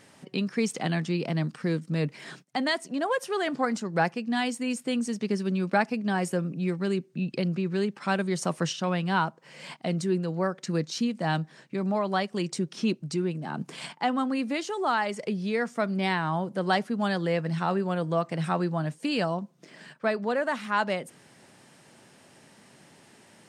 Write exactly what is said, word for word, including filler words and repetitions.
increased energy and improved mood. And that's, you know, what's really important to recognize these things is because when you recognize them, you're really, and be really proud of yourself for showing up and doing the work to achieve them, you're more likely to keep doing them. And when we visualize a year from now, the life we want to live and how we want to look and how we want to feel, right? What are the habits